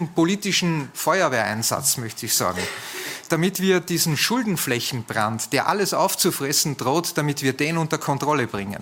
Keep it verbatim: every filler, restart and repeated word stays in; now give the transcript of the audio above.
politischen Feuerwehreinsatz, möchte ich sagen, damit wir diesen Schuldenflächenbrand, der alles aufzufressen droht, damit wir den unter Kontrolle bringen.